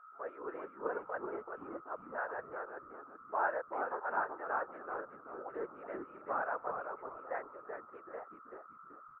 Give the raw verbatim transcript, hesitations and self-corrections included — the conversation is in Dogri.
भारत